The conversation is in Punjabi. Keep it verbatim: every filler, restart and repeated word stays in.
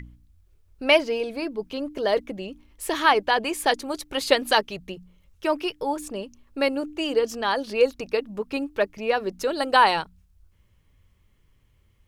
ਮੈਂ ਰੇਲਵੇ ਬੁਕਿੰਗ ਕਲਰਕ ਦੀ ਸਹਾਇਤਾ ਦੀ ਸੱਚਮੁੱਚ ਪ੍ਰਸ਼ੰਸਾ ਕੀਤੀ ਕਿਉਂਕਿ ਉਸ ਨੇ ਮੈਨੂੰ ਧੀਰਜ ਨਾਲ ਰੇਲ ਟਿਕਟ ਬੁਕਿੰਗ ਪ੍ਰਕਿਰਿਆ ਵਿੱਚੋਂ ਲੰਘਾਇਆ।